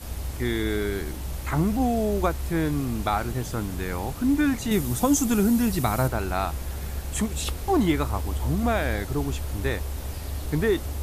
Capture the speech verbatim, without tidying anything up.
그 당부 같은 말을 했었는데요. 흔들지 선수들을 흔들지 말아 달라. 십 분 이해가 가고 정말 그러고 싶은데 근데